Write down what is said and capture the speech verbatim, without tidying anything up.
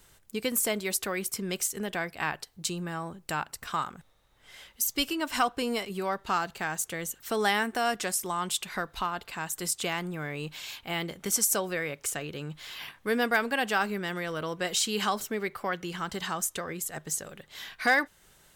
You can send your stories to mixedinthedark at gmail dot com. Speaking of helping your podcasters, Philantha just launched her podcast this January, and this is so very exciting. Remember, I'm going to jog your memory a little bit. She helps me record the Haunted House Stories episode. Her